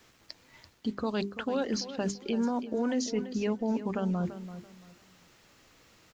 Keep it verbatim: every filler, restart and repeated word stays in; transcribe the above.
Die Korrektur ist fast immer ohne Sedierung oder Neubau.